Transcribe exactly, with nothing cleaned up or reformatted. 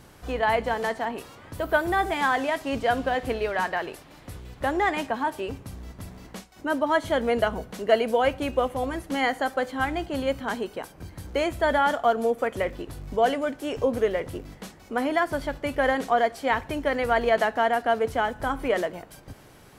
की राय जानना चाही तो कंगना ने आलिया की जमकर खिल्ली उड़ा डाली। कंगना ने कहा कि मैं बहुत शर्मिंदा हूँ, गली बॉय की परफॉर्मेंस में ऐसा पछाड़ने के लिए था ही क्या। तेज तरार और मुंहफट लड़की, बॉलीवुड की उग्र लड़की, महिला सशक्तिकरण और अच्छी एक्टिंग करने वाली अदाकारा का विचार काफी अलग है।